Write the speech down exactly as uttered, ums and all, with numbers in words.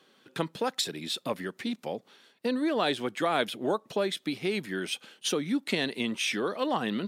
complexities of your people and realize what drives workplace behaviors so you can ensure alignment